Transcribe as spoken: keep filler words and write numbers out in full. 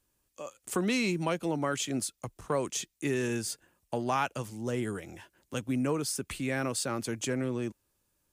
uh, for me, Michael Omartian's approach is a lot of layering. Like we notice the piano sounds are generally